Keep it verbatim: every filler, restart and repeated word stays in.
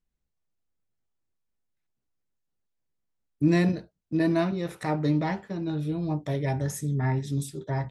Né, né não ia ficar bem bacana, viu? Uma pegada assim mais no sotaque